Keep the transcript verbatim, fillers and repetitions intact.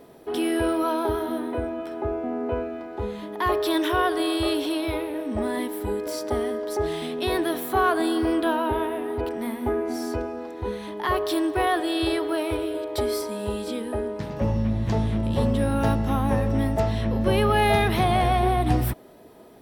You up, I can hardly hear my footsteps in the falling darkness. I can barely wait to see you in your apartment. We were